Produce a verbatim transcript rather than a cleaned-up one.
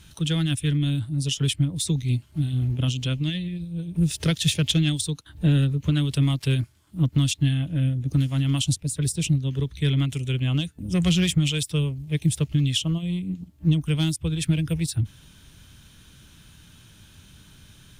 W działania firmy zaczęliśmy usługi branży drzewnej. W trakcie świadczenia usług wypłynęły tematy odnośnie wykonywania maszyn specjalistycznych do obróbki elementów drewnianych. Zauważyliśmy, że jest to w jakimś stopniu niższe, no i nie ukrywając, podjęliśmy rękawice.